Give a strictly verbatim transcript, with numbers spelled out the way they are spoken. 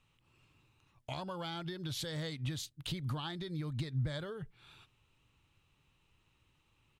arm around him to say, hey, just keep grinding, you'll get better?